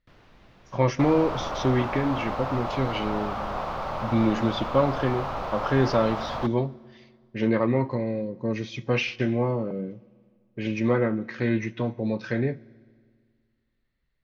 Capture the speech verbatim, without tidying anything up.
Franchement, ce week-end, je vais pas te mentir, j'ai, je me suis pas entraîné. Après, ça arrive souvent. Généralement, quand, quand je suis pas chez moi, euh, j'ai du mal à me créer du temps pour m'entraîner.